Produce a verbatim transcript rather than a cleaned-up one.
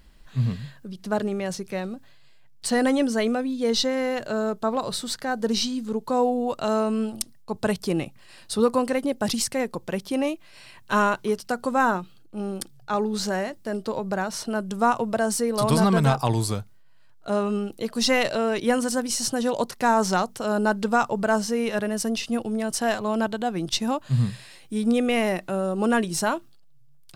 mm-hmm. výtvarným jazykem. Co je na něm zajímavé, je, že uh, Pavla Osuska drží v rukou um, kopretiny. Jsou to konkrétně pařížské kopretiny a je to taková um, aluze, tento obraz, na dva obrazy Leonarda. Co to znamená aluze? Um, jakože uh, Jan Zrzavý se snažil odkázat uh, na dva obrazy renesančního umělce Leonarda da Vinciho. Mm-hmm. Jedním je uh, Mona Lisa,